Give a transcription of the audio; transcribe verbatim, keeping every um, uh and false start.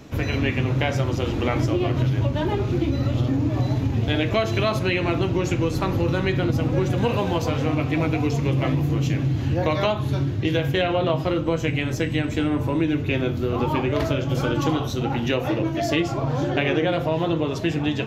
فكر میکنم که کسی مثلا بلند سودا کنه. یعنی کاش کراس میگه مردم گوشت گوسفند خورده میتونستم گوشت مرغ ما سرش با قیمت گوشت گوسفند بفروشیم. کاکا این دفعه اول آخرت باشه که نسه که همشیرم فهمیدم که این دفعه دیگه سرش دو سال چهل دو سال پنجاه فروخت کسیست. اگر دیگر فهمیدم باز پیشم دیگه